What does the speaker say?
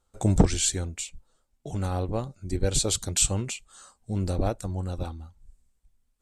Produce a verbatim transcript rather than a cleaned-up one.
Composicions: una alba, diverses cançons, un debat amb una dama.